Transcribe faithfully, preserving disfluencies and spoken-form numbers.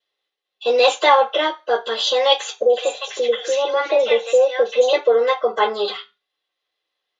En esta otra, Papageno expresa exclusivamente el deseo que tiene por una compañera.